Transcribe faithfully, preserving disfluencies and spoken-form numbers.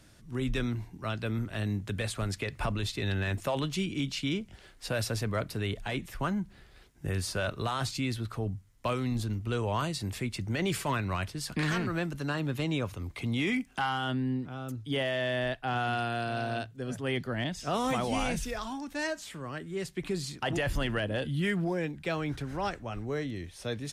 read them, write them, and the best ones get published in an anthology each year. So as I said, we're up to the eighth one. There's uh, last year's was called Bones and Blue Eyes and featured many fine writers. I mm-hmm. can't remember the name of any of them. Can you? Um, um, yeah, uh, there was Leah Grant, oh, my yes, wife. Yeah. Oh, that's right. Yes, because... I definitely read it. You weren't going to write one, were you? So this